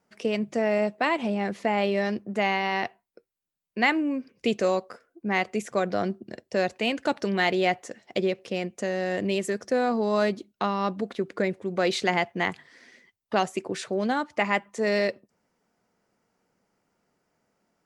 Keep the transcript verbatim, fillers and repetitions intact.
Pár helyen feljön, de nem titok, mert Discordon történt. Kaptunk már ilyet egyébként nézőktől, hogy a BookTube könyvklubba is lehetne klasszikus hónap, tehát